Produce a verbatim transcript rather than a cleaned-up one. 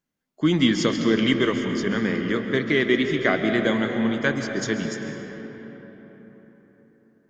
Quindi il software libero funziona meglio perché è verificabile da una comunità di specialisti.